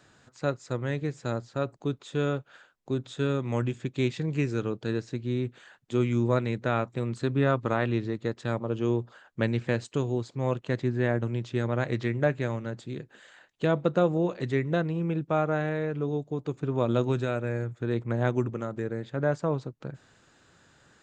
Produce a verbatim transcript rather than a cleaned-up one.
साथ समय के साथ साथ कुछ कुछ मॉडिफिकेशन की जरूरत है। जैसे कि जो युवा नेता आते हैं उनसे भी आप राय लीजिए कि अच्छा हमारा जो मैनिफेस्टो हो उसमें और क्या चीजें ऐड होनी चाहिए, हमारा एजेंडा क्या होना चाहिए। क्या पता वो एजेंडा नहीं मिल पा रहा है लोगों को, तो फिर वो अलग हो जा रहे हैं, फिर एक नया गुट बना दे रहे हैं, शायद ऐसा हो सकता है।